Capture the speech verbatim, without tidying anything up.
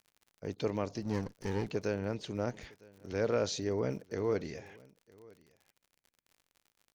Aitor Martinen erailketaren erantzunak leherrarazi zuen egoera.